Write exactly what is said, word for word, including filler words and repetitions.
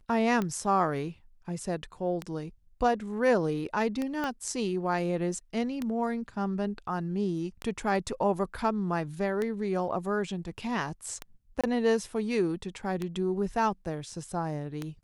"I am sorry," I said coldly, "but really I do not see why it is any more incumbent on me to try to overcome my very real aversion to cats than it is for you to try to do without their society."